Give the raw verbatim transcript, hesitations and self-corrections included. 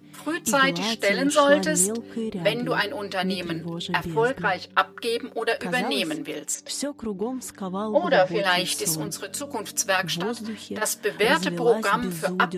frühzeitig stellen solltest, wenn du ein Unternehmen erfolgreich abgeben oder übernehmen willst. Oder vielleicht ist unsere Zukunftswerkstatt das bewährte Programm für Ab-